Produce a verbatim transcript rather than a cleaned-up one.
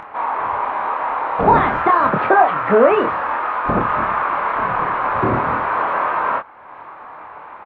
What a stop! Good grief!